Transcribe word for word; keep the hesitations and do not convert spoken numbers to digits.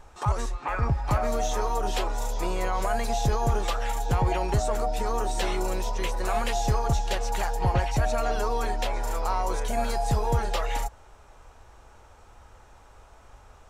I be, I be with shooters, me and all my niggas shooters. Now we don't diss on computers. See you in the streets, then I'm gonna shoot you. Catch a clap, more like church, hallelujah. I always keep me a tool.